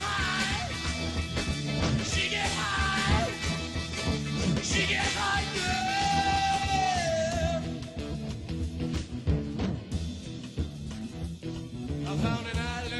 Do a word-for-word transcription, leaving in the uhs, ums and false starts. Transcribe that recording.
She get high. She get high, yeah. I found an island.